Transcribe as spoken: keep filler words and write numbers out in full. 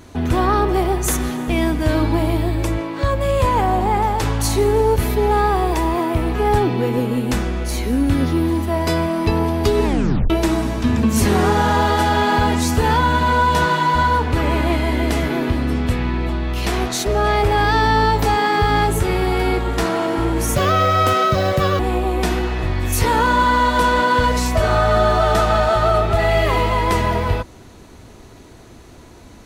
Promise in the wind, on the air, to fly away to you there. Touch the wind, catch my love as it goes away. Touch the